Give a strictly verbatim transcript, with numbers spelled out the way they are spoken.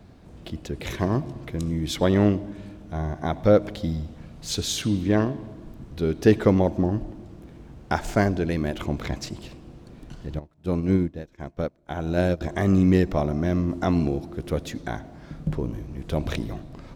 qui te craint, que nous soyons un, un peuple qui se souvient de tes commandements afin de les mettre en pratique. Et donc, donne-nous d'être un peuple à l'œuvre, animé par le même amour que toi tu as pour nous. Nous t'en prions.